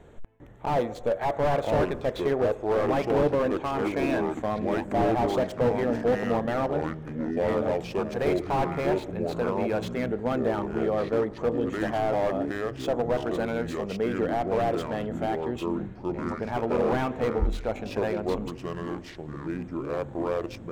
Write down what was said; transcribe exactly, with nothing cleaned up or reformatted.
Hi, it's the Apparatus Architects here with Mike Wilbur and Tom Shan from the Firehouse Expo here in Baltimore, Maryland. And on today's podcast, instead of the uh, standard rundown, we are very privileged to have uh, several representatives from the major apparatus manufacturers. And we're going to have a little roundtable discussion today on some